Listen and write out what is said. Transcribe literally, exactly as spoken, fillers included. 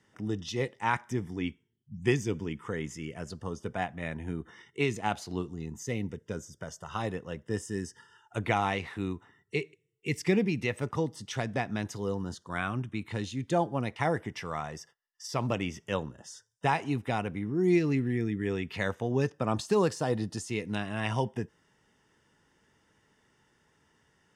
legit, actively, visibly crazy, as opposed to Batman, who is absolutely insane but does his best to hide it. Like, this is a guy who it, it's going to be difficult to tread that mental illness ground, because you don't want to caricaturize somebody's illness. That you've got to be really, really, really careful with. But I'm still excited to see it, and I, and I hope that